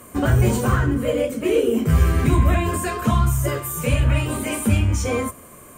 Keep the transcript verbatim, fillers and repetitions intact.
But which one will it be? You bring the corsets, fear brings the cinches.